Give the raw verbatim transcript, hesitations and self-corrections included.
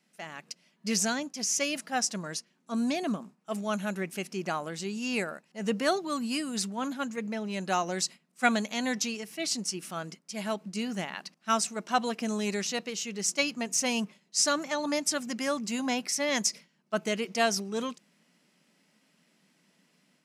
fact, designed to save customers a minimum of one hundred fifty dollars a year. Now, the bill will use one hundred million dollars from an energy efficiency fund to help do that. House Republican leadership issued a statement saying some elements of the bill do make sense, but that it does little